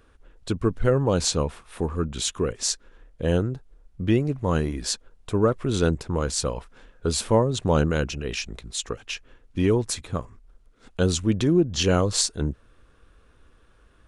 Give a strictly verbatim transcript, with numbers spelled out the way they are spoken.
to prepare myself for her disgrace, and, being at my ease, to represent to myself, as far as my imagination can stretch, the ill to come, as we do at jousts and